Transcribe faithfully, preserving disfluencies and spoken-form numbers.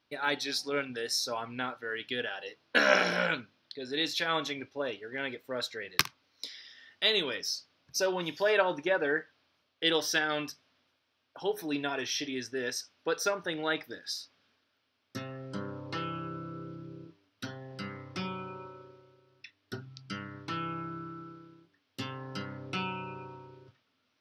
Yeah, I just learned this, so I'm not very good at it. Because it is challenging to play. You're going to get frustrated. Anyways, so when you play it all together, it'll sound hopefully not as shitty as this, but something like this.